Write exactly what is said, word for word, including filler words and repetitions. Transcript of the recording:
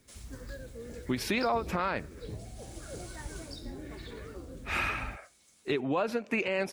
We see it all the time. It wasn't the answer